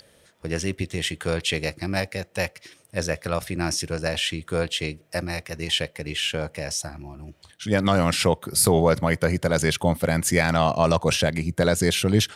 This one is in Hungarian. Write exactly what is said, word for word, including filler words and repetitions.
hogy az építési költségek emelkedtek, ezekkel a finanszírozási költség emelkedésekkel is kell számolnunk. És ugye nagyon sok szó volt ma itt a hitelezés konferencián a, a lakossági hitelezésről is.